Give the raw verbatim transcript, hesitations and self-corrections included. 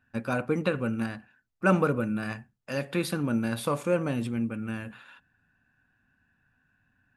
है, कारपेंटर बनना है, प्लम्बर बनना है, इलेक्ट्रिशियन बनना है, सॉफ्टवेयर मैनेजमेंट बनना है।